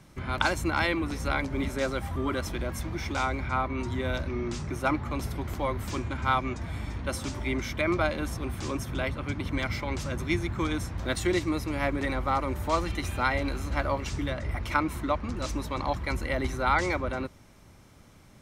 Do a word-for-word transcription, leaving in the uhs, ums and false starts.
Alles in allem muss ich sagen, bin ich sehr, sehr froh, dass wir da zugeschlagen haben, hier ein Gesamtkonstrukt vorgefunden haben, das für Bremen stemmbar ist und für uns vielleicht auch wirklich mehr Chance als Risiko ist. Natürlich müssen wir halt mit den Erwartungen vorsichtig sein. Es ist halt auch ein Spieler, er kann floppen, das muss man auch ganz ehrlich sagen, aber dann